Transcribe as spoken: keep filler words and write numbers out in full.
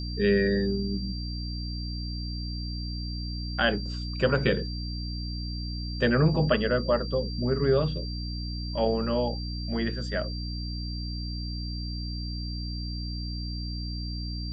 Eh, a ver, ¿qué prefieres? ¿Tener un compañero de cuarto muy ruidoso o uno muy desaseado?